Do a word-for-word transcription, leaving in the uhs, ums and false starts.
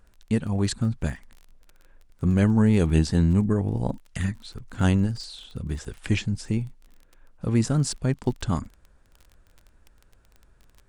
it always comes back. The memory of his innumerable acts of kindness, of his efficiency, of his unspiteful tongue.